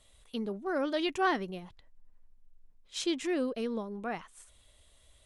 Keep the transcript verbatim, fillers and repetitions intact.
in the world are you driving at? She drew a long breath.